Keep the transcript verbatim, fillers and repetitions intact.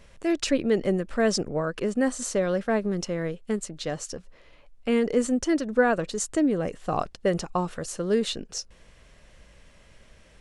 Their treatment in the present work is necessarily fragmentary and suggestive, and is intended rather to stimulate thought than to offer solutions.